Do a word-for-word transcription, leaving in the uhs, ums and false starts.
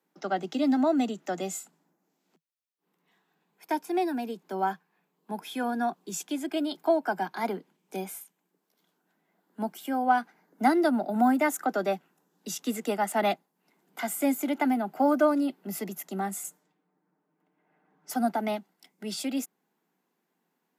ことができるのもメリットです。二つ目のメリットは、目標の意識づけに効果があるです。目標は何度も思い出すことで意識づけがされ、達成するための行動に結びつきます。そのため、ウィッシュリスト